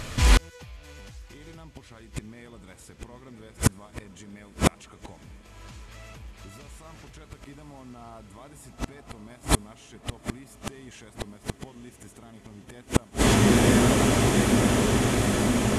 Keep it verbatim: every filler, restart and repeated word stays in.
ili nam pošaljite mail adrese program dvesta dva at gmail tačka com. Za sam početak idemo na dvadeset peto mesto naše top liste i šesto mesto pod liste stranih noviteta.